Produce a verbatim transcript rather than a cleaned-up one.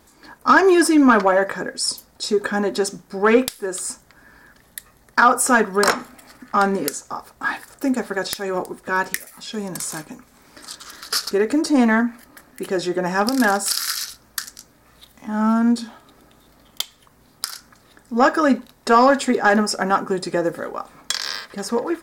I'm using my wire cutters to kind of just break this outside rim on these off. I think I forgot to show you what we've got here. I'll show you in a second. Get a container because you're going to have a mess. And luckily Dollar Tree items are not glued together very well. Because what we've